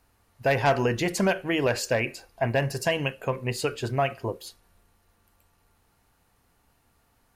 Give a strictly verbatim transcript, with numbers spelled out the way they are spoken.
They had legitimate real estate and entertainment companies such as nightclubs.